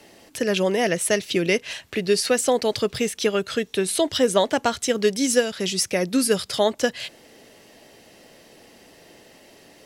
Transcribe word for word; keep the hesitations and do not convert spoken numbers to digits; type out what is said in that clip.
C'est la journée à la salle Fiolet. Plus de soixante entreprises qui recrutent sont présentes à partir de dix heures et jusqu'à douze heures trente.